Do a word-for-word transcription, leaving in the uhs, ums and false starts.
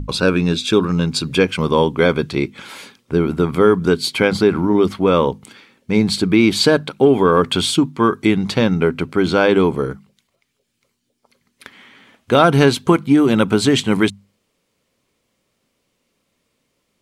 having his children in subjection with all gravity. The, the verb that's translated ruleth well means to be set over or to superintend or to preside over. God has put you in a position of